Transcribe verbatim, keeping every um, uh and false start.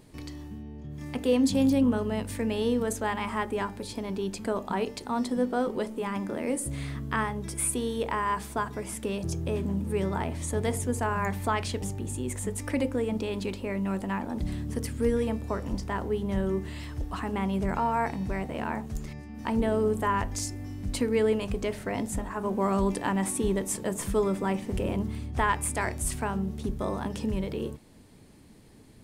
A game-changing moment for me was when I had the opportunity to go out onto the boat with the anglers and see a flapper skate in real life. So this was our flagship species because it's critically endangered here in Northern Ireland. So it's really important that we know how many there are and where they are. I know that to really make a difference and have a world and a sea that's, that's full of life again, that starts from people and community.